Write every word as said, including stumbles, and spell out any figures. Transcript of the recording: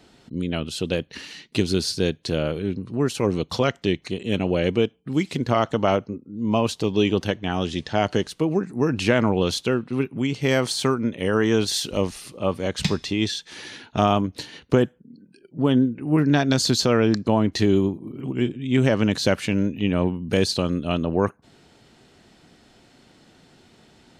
you know, so that gives us that uh, we're sort of eclectic in a way, but we can talk about most of the legal technology topics, but we're, we're generalists. There, we have certain areas of, of expertise, um, but when we're not necessarily going to, you have an exception, you know, based on, on the work